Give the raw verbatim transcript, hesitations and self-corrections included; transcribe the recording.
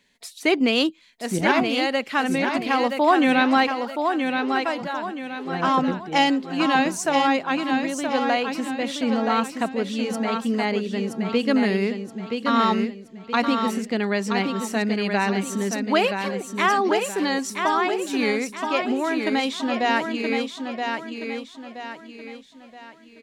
Sydney, Australia to kind of move to California, and I'm like, California, and I'm like, California, and I'm like, um, and you know, so I, I can really relate, especially in the last couple of years, making that even bigger move. Um, I think this is going to resonate with so many of our listeners. Where can our listeners find you to get more information about you?